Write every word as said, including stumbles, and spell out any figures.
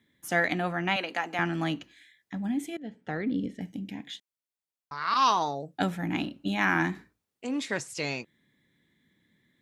And overnight it got down in like, I want to say the thirties, I think, actually. Wow. Overnight. Yeah. Interesting.